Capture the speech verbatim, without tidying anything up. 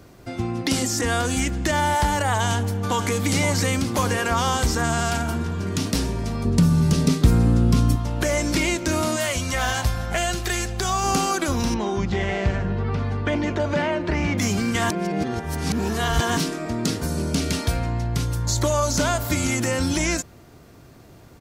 Disse a guitarra, oh che virgem poderosa. Bendito ella entre todo mulher, bendito ventre digna, sposa fidelissima.